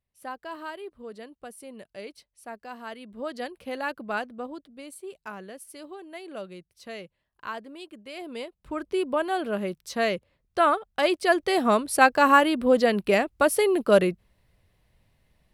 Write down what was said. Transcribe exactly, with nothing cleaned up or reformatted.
शाकाहारी भोजन पसिन्न अछि, शाकाहारी भोजन खयलाक बाद बहुत बेसी आलस सेहो नहि लगैत छै, आदमीक देहमे फुर्ती बनल रहैत छै तँ एहि चलते हम शाकाहारी भोजनकेँ पसिन्न करैत